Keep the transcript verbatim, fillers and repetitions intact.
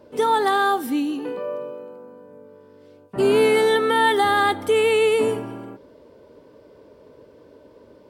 Dans la vie, il me l'a dit.